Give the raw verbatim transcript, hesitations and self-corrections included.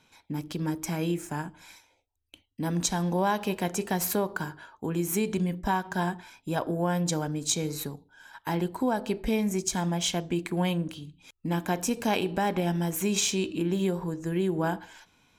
na kimataifa, na mchango wake katika soka ulizidi mipaka ya uwanja wa michezo. Alikuwa kipenzi cha mashabiki wengi, na katika ibada ya mazishi iliyohudhuriwa